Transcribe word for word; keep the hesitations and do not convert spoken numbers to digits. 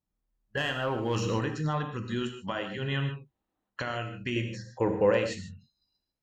Diamel was originally produced by Union Carbide Corporation.